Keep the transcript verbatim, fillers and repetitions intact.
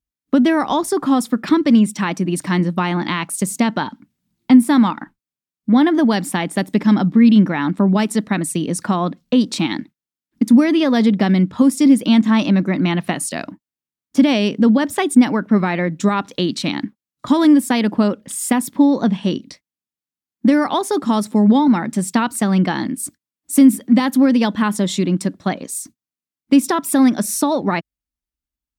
But there are also calls for companies tied to these kinds of violent acts to step up. And some are. One of the websites that's become a breeding ground for white supremacy is called eight chan. It's where the alleged gunman posted his anti-immigrant manifesto. Today, the website's network provider dropped eight chan, calling the site a, quote, cesspool of hate. There are also calls for Walmart to stop selling guns, since that's where the El Paso shooting took place. They stopped selling assault rifles